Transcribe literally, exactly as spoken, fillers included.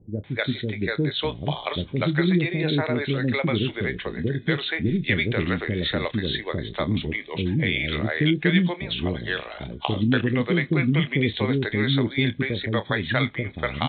gasística de Soulpars, las cancillerías árabes reclaman su derecho a defenderse y evitan referirse a la ofensiva de Estados Unidos e Israel, que dio comienzo a la guerra. Al término del encuentro, el ministro de Exteriores saudí, el príncipe Faisal bin Farhan,